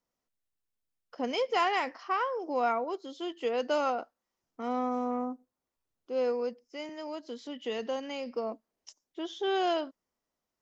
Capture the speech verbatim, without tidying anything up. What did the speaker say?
肯定咱俩看过啊，我只是觉得，嗯，对我真的我只是觉得那个就是